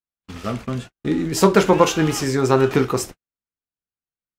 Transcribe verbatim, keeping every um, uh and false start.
Zamknąć. I są też poboczne misje związane tylko z tym.